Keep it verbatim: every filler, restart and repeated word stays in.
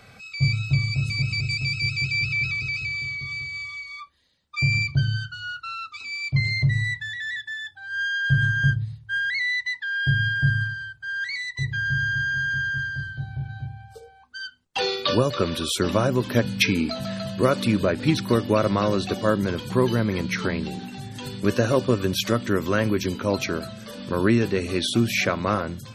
Welcome to Survival Kekchi, brought to you by Peace Corps Guatemala's Department of Programming and Training. With the help of Instructor of Language and Culture, Maria de Jesus Shaman,